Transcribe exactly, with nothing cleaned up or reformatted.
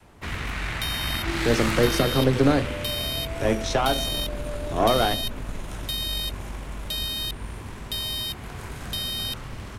There's some big shot coming tonight. Big shots? All right.